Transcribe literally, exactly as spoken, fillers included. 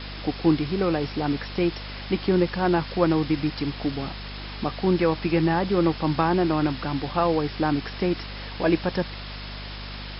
Kundi hilo la Islamic State likionekana kuwa na udhibiti mkubwa. Makundi ya wapiganaji wanaopambana na wanamgambo hao wa Islamic State walipata